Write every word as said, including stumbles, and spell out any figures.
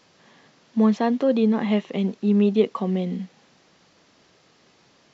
Monsanto did not have an immediate comment